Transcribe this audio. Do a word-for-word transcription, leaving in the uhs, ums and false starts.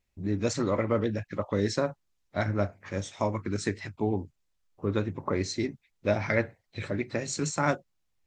للناس اللي قريبة منك تبقى كويسة، أهلك صحابك الناس اللي بتحبهم كل ده تبقوا كويسين. ده حاجات تخليك تحس بالسعادة.